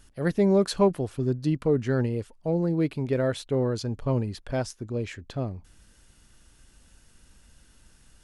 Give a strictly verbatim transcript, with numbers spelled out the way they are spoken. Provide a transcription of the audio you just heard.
Everything looks hopeful for the depot journey if only we can get our stores and ponies past the glacier tongue.